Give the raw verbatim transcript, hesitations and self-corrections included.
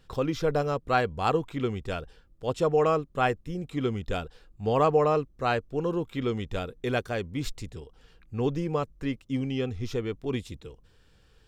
খলিশাডাঙ্গা প্রায় বারো কিলোমিটার, পচাবড়াল প্রায় তিন কিলোমিটার, মরাবড়াল প্রায় পনেরো কিলোমিটার এলাকায় বিস্তৃত, নদীমাতৃক ইউনিয়ন হিসেবে পরিচিত